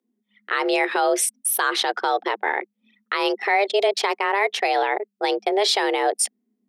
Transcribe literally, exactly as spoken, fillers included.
I'm your host, Sasha Culpepper. I encourage you to check out our trailer, linked in the show notes,